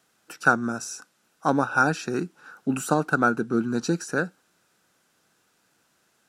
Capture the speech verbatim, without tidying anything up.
tükenmez. Ama her şey ulusal temelde bölünecekse